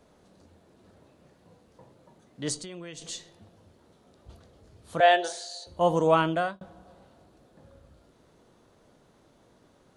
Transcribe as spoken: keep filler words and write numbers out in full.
distinguished friends of Rwanda,